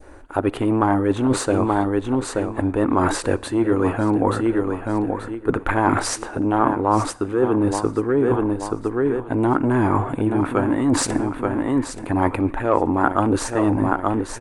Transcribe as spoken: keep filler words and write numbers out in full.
I became my original self, my original self, and bent my steps eagerly homeward, eagerly homeward. But the past had not lost the vividness of the real, vividness of the real, and not now, even for an instant, for an instant, can I compel my understanding, my understanding.